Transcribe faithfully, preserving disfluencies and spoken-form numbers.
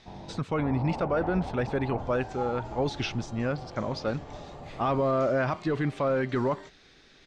nächsten Folgen, wenn ich nicht dabei bin. Vielleicht werde ich auch bald äh, rausgeschmissen hier, das kann auch sein. Aber äh, habt ihr auf jeden Fall gerockt.